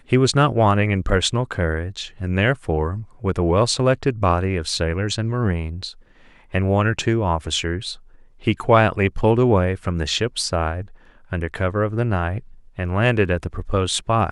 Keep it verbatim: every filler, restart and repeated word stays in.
He was not wanting in personal courage, and therefore, with a well-selected body of sailors and marines, and one or two officers, he quietly pulled away from the ship's side under cover of the night and landed at the proposed spot.